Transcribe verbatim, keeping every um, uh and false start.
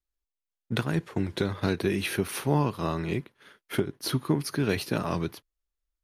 Drei Punkte halte ich für vorrangig für zukunftsgerechte Arbeitsbedingungen.